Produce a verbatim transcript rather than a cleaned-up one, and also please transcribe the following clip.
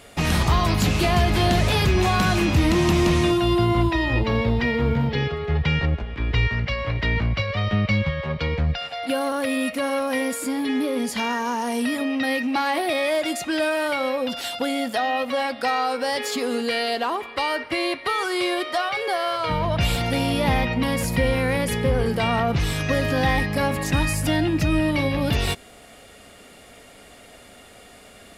All together in one group. Your egoism is high, you make my head explode with all the garbage you let off about people you don't know. The atmosphere is filled up with lack of trust and truth.